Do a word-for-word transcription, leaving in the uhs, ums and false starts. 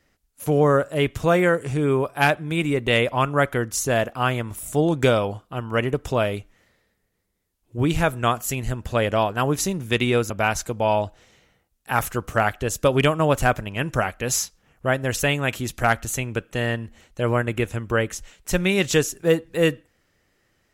For a player who at Media Day on record said, I am full go, I'm ready to play, we have not seen him play at all. Now, we've seen videos of basketball after practice, but we don't know what's happening in practice, right? And they're saying like he's practicing, but then they're wanting to give him breaks. To me, it's just, it, it